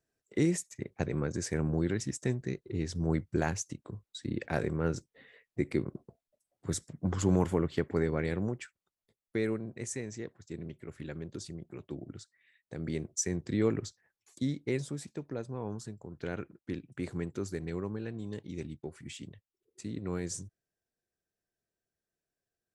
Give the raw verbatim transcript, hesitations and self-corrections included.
Este, además de ser muy resistente, es muy plástico, ¿sí? Además de que pues, su morfología puede variar mucho, pero en esencia pues, tiene microfilamentos y microtúbulos, también centriolos. Y en su citoplasma vamos a encontrar pigmentos de neuromelanina y de lipofuscina, ¿sí? No es